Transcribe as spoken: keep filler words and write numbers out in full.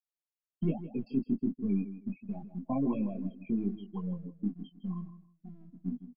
Yeah, it's just it's a great introduction. By the way, I'm curious where the previous John